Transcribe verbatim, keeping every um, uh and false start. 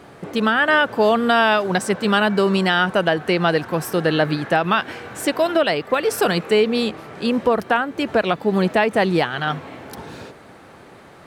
Settimana con una settimana dominata dal tema del costo della vita, ma secondo lei quali sono i temi importanti per la comunità italiana?